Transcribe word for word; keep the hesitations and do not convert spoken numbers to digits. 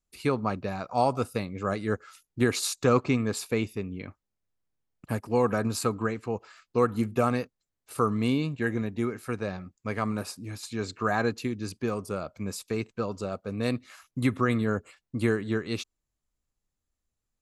healed my dad, all the things, right? You're, you're stoking this faith in you. Like, Lord, I'm just so grateful. Lord, you've done it for me. You're going to do it for them. Like, I'm going to just, just gratitude just builds up and this faith builds up. And then you bring your, your, your issue